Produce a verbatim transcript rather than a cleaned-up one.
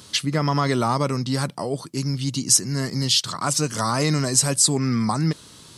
Schwiegermama gelabert und die hat auch irgendwie, die ist in eine, in eine Straße rein und da ist halt so ein Mann mit